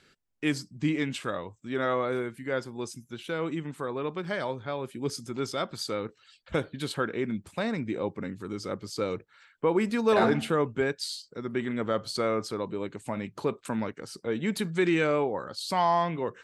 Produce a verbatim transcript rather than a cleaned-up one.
is the intro. You know, if you guys have listened to the show even for a little bit, hey, hell, hell if you listen to this episode, you just heard Aiden planning the opening for this episode. But we do little yeah. intro bits at the beginning of episodes, so it'll be like a funny clip from like a, a YouTube video or a song, or